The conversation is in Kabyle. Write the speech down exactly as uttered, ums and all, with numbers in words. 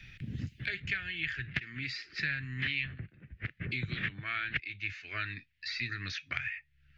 Akka i ixeddem i ssetta-nni n igelman i d-iffɣen si lmesbeḥ.